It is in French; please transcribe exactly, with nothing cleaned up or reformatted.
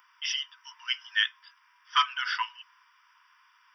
Gide Aubry-Ninette, femme de chambre.